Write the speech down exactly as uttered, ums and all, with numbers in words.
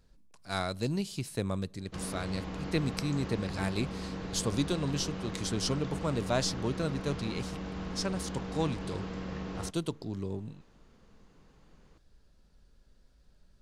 Α, δεν έχει θέμα με την επιφάνεια, είτε μικρή είτε μεγάλη. Στο βίντεο νομίζω και στο ισόλιο που έχουμε ανεβάσει μπορείτε να δείτε ότι έχει σαν αυτοκόλλητο. Αυτό είναι το κούλο.